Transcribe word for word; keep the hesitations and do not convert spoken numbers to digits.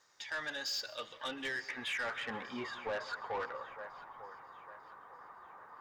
Terminus of under construction east-west corridor.